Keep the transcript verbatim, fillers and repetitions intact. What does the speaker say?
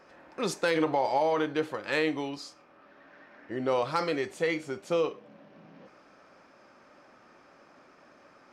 I'm just thinking about all the different angles, you know, how many takes it took.